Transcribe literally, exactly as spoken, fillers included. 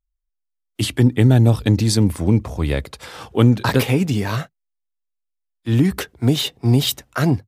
Ich bin immer noch in diesem Wohnprojekt und... Arcadia? Lüg mich nicht an.